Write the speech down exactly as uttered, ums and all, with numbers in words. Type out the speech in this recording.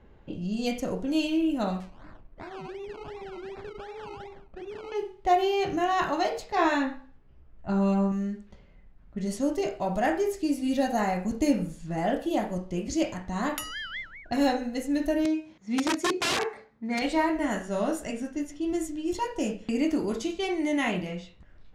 Jdi něco úplně jiného. Tady je malá ovečka. Um, kde jsou ty opravdický zvířata, jako ty velký, jako tygři a tak? Um, my jsme tady zvířecí park, ne žádná zoo s exotickými zvířaty. Ty tu určitě nenajdeš.